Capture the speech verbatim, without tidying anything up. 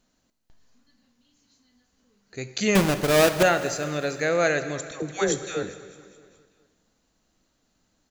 Каким на провода ты со мной разговаривать можешь тупой что ли?